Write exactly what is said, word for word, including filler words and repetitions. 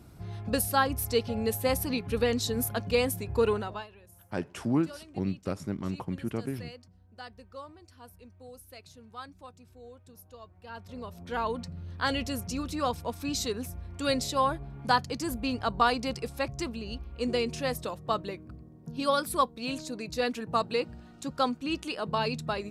besides taking necessary preventions against the coronavirus. Halt Tools, und das nennt man Computer Vision. That the government has imposed Section one forty-four to stop gathering of crowd, and it is duty of officials to ensure that it is being abided effectively in the interest of public. He also appealed to the general public to completely abide by the